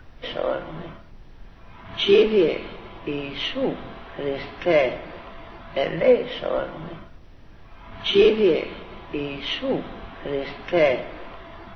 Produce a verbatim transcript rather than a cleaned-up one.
说Κύριε Ιησού Χριστέ ελέησον με. Κύριε Ιησού Χριστέ